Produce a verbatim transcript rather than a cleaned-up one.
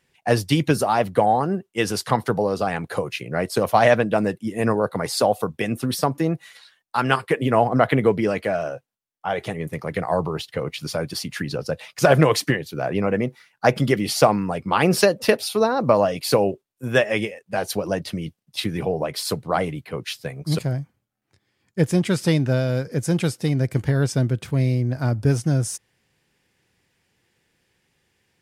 as deep as I've gone is as comfortable as I am coaching, right? So if I haven't done the inner work on myself or been through something, I'm not going to, you know, I'm not going to go be like a, I can't even think like an arborist coach decided to see trees outside because I have no experience with that. You know what I mean? I can give you some like mindset tips for that, but like, so the, that's what led to me to the whole like sobriety coach thing. So, okay. It's interesting. The, it's interesting, the comparison between uh, business